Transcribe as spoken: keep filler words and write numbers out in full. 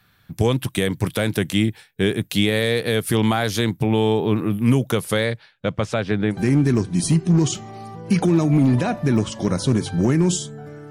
ponto que é importante aqui, que é a filmagem pelo, no café, a passagem de... de los discípulos y con la humildad de los corazones buenos,